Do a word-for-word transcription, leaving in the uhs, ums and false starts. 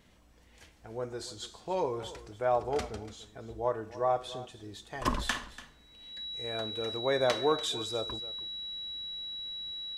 And when this is closed, the valve opens and the water drops into these tanks. And uh, the way that works is that the